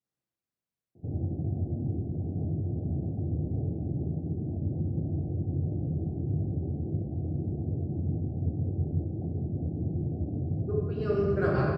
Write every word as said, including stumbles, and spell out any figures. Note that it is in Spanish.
Yo fui a un trabajo